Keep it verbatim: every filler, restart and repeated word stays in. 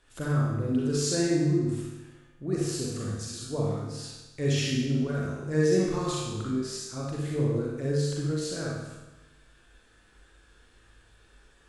found under the same roof with Sir Francis was, as she knew well, as impossible to Miss Altifiorla as to herself.